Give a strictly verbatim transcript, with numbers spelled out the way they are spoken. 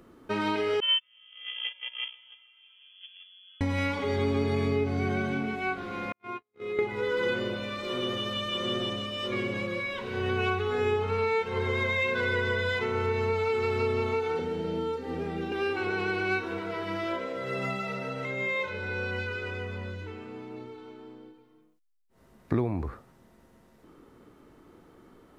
Plumb.